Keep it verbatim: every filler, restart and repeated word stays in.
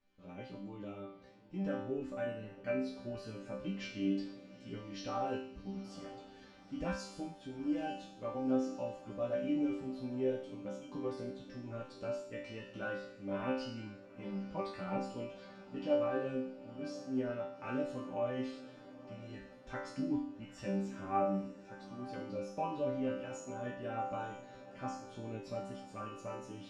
Obwohl da hinterm Hof eine ganz große Fabrik steht, die irgendwie Stahl produziert. Wie das funktioniert, warum das auf globaler Ebene funktioniert und was E-Commerce damit zu tun hat, das erklärt gleich Martin im Podcast. Und mittlerweile müssten ja alle von euch die Taxdu-Lizenz haben. Taxdu ist ja unser Sponsor hier im ersten Halbjahr bei Kassenzone zwanzig zweiundzwanzig.